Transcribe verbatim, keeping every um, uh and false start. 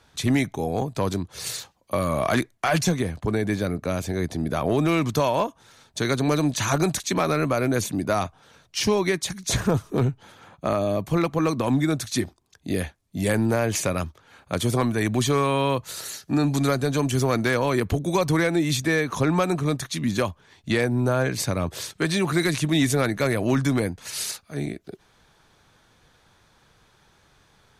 재미있고 더 좀 어, 알, 알차게 보내야 되지 않을까 생각이 듭니다. 오늘부터 저희가 정말 좀 작은 특집 하나를 마련했습니다. 추억의 책장을 어, 펄럭펄럭 넘기는 특집. 예, 옛날 사람. 아, 죄송합니다. 이 모셔는 분들한테는 좀 죄송한데요. 예, 복고가 도래하는 이 시대에 걸맞는 그런 특집이죠. 옛날 사람. 왠지 좀 그러니까 기분이 이상하니까 그냥 올드맨. 아니.